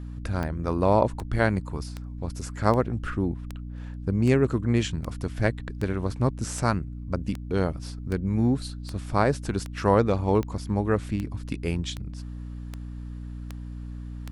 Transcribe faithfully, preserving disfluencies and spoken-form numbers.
time the law of Copernicus was discovered and proved, the mere recognition of the fact that it was not the sun but the earth that moves sufficed to destroy the whole cosmography of the ancients.